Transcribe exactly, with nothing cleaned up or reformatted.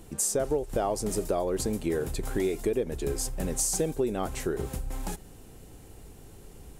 It's several thousands of dollars in gear to create good images, and it's simply not true.